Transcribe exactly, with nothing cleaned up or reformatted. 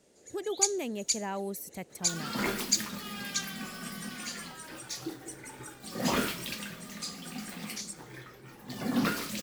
hudu gwamnan ya kirawo su tattauna.